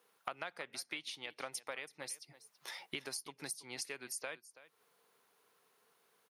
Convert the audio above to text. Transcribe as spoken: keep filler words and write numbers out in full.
Однако обеспечение транспарентности и доступности не следует ставить